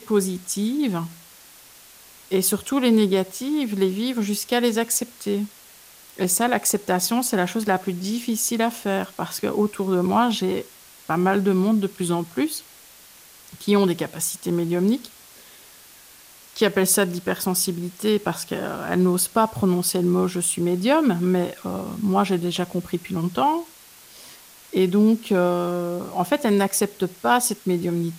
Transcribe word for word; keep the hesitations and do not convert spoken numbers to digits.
positives et surtout les négatives, les vivre jusqu'à les accepter. Et ça, l'acceptation, c'est la chose la plus difficile à faire parce qu'autour de moi, j'ai pas mal de monde de plus en plus qui ont des capacités médiumniques, qui appellent ça de l'hypersensibilité parce qu'elles euh, n'osent pas prononcer le mot « je suis médium », mais euh, moi, j'ai déjà compris depuis longtemps. Et donc, euh, en fait, elles n'acceptent pas cette médiumnité.